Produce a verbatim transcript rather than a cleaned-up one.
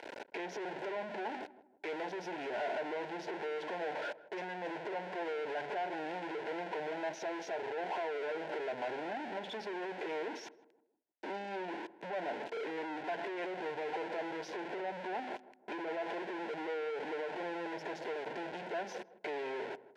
es el trompo, que no sé si a, a lo has visto, pero es como tienen el trompo de la carne y le ponen como una salsa roja o algo que la marina, no estoy seguro qué es. Y bueno, el taquero pues va cortando este trompo y lo va, lo, lo va poniendo en estas tortillitas que